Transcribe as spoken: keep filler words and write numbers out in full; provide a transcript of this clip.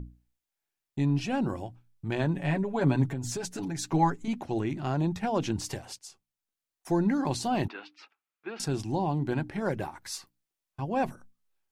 In general, men and women consistently score equally on intelligence tests. For neuroscientists, this has long been a paradox. However,